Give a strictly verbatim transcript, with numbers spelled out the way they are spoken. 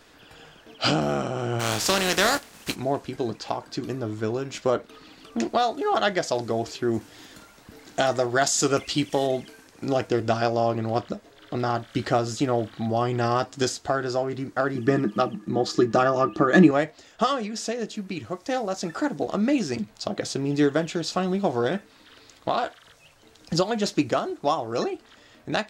So anyway, there are more people to talk to in the village, but, well, you know what, I guess I'll go through uh, the rest of the people, like their dialogue and whatnot, because, you know, why not? This part has already already been a mostly dialogue part anyway. Huh, you say that you beat Hooktail? That's incredible, amazing. So I guess it means your adventure is finally over, eh? What? It's only just begun? Wow, really? In that